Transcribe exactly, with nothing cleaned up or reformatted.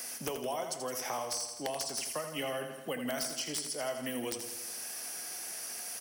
The Wadsworth House lost its front yard when Massachusetts Avenue was